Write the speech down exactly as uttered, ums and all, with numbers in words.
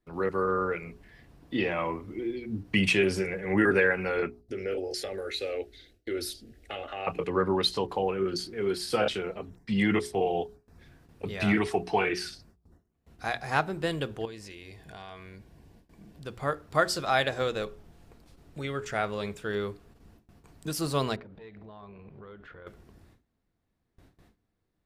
river and, you know, beaches. And, and we were there in the, the middle of summer. So it was kind of hot, but the river was still cold. It was, it was such a, a beautiful, a yeah. beautiful place. I haven't been to Boise. Um, the part, parts of Idaho that we were traveling through, this was on like a big long road trip.